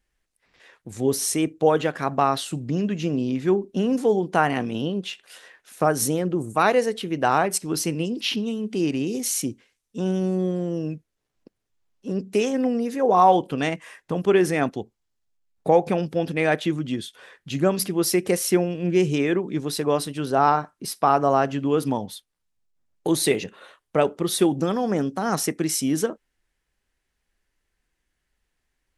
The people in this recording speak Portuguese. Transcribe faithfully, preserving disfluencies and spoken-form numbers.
Você pode acabar subindo de nível involuntariamente, fazendo várias atividades que você nem tinha interesse em, em ter num nível alto, né? Então, por exemplo, qual que é um ponto negativo disso? Digamos que você quer ser um, um guerreiro e você gosta de usar espada lá de duas mãos. Ou seja, para o seu dano aumentar, você precisa